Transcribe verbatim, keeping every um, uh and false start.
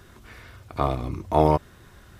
um, on